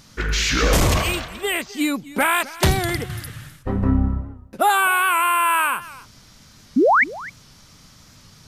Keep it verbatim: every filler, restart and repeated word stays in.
Eat this, you bastard! Ah!